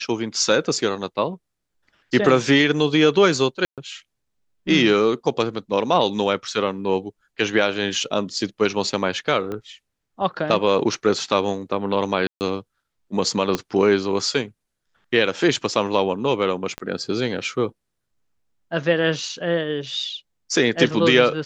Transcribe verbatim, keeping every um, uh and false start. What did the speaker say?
ou vinte e sete, a seguir ao Natal, e para Sim. vir no dia dois ou três. E hum. uh, completamente normal, não é por ser ano novo que as viagens antes e depois vão ser mais caras. Ok. Tava, os preços estavam, estavam normais uh, uma semana depois ou assim. E era fixe, passámos lá o ano novo, era uma experiênciazinha, acho eu. A ver as... as... Sim, as tipo, dia,